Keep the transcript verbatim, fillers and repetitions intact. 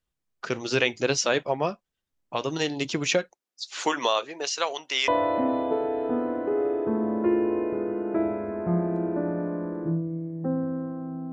Kırmızı renklere sahip ama adamın elindeki bıçak full mavi. Mesela onun değeri...